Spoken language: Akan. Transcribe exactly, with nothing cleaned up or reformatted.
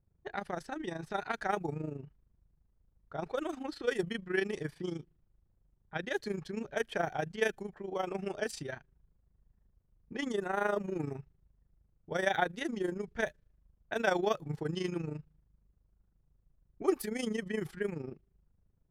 Afasa mmiɛnsa aka abɔ mu. Kanko no ho so yɛ bibire ne efi. Adeɛ tuntum atwa adeɛ kukuruwa no ho ahyia. Ne nyinaa mu no, wɔyɛ adeɛ mmienu pɛ ɛna ɛwɔ mfonin no mu. Wontumi nyi bi mfiri mu.